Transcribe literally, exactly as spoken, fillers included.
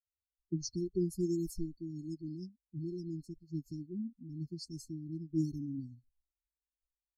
Euskal Konfederazioko eleduna honela mintzatu zitzaigun manifestazioaren biharamunean.